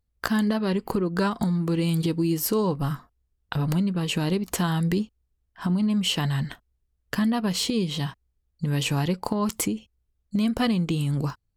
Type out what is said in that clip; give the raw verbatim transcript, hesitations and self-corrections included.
Kandi abarikuruga omu buringye bw'izooba abamwe nibajwara ebitambi hamwe n'emishanana, kandi abashaija nibajwara ekooti n'empare ndingwa